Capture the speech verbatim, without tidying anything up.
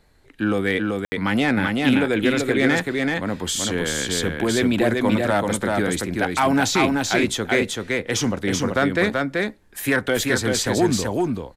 Lo de, lo de mañana, mañana y lo del viernes, lo que, viene, que viene, bueno, pues, bueno, pues eh, se puede se mirar puede con mirar otra con perspectiva, otra perspectiva distinta. Aún así, aún así ha, dicho que, ha dicho que es un partido, es un importante. partido importante. Cierto es cierto que es el, es segundo, el segundo